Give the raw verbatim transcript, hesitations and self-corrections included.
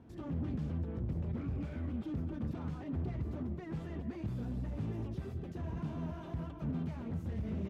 Jupiter and get to visit me. The name is Jupiter from the galaxy.